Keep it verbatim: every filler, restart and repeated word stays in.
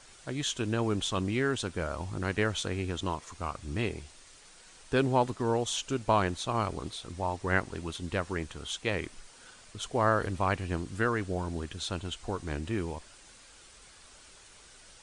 I used to know him some years ago, and I dare say he has not forgotten me." Then, while the girls stood by in silence, and while Grantley was endeavoring to escape, the squire invited him very warmly to send his portmanteau